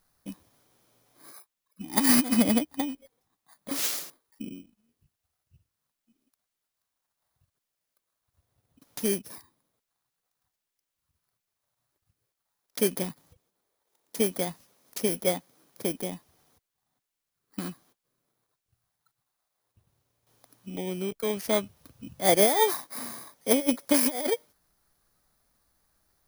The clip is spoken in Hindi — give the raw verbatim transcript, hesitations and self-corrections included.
ठीक है। ठीक है। ठीक है। ठीक है। ठीक है। हाँ। बोलू तो सब। अरे, एक पैर।